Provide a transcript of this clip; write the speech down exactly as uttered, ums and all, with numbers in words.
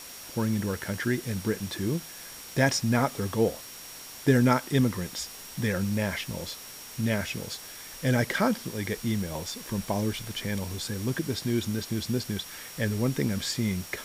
pouring into our country, and Britain too, that's not their goal. They're not immigrants. They are nationals. Nationals. And I constantly get emails from followers of the channel who say, look at this news and this news and this news. And the one thing I'm seeing